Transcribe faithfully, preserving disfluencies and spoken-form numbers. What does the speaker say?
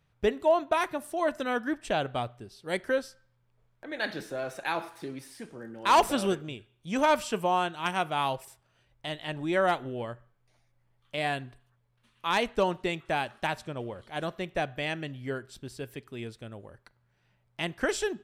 been going back and forth in our group chat about this, right, Chris? I mean, not just us. Alf, too. He's super annoying. Alf is with me. You have Siobhan. I have Alf. And, and we are at war. And I don't think that that's going to work. I don't think that Bam and Yurt specifically is going to work. And Christian